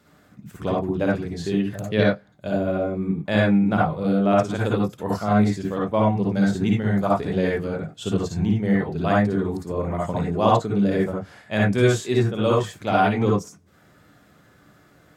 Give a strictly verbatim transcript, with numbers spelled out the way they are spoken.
verklappen hoe het letterlijk in de serie gaat. Yeah. Um, en nou, uh, laten we zeggen dat het organisch ervoor kwam dat mensen niet meer hun krachten inleveren, zodat ze niet meer op de lijnturtle hoeven te wonen, maar gewoon in de wild kunnen leven. En dus is het een logische verklaring dat